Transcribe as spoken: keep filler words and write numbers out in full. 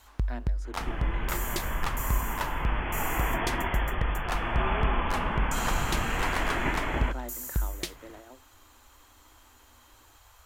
อ่านหนังสือพิมพ์กลายเป็นข่าวใหญ่ไปแล้ว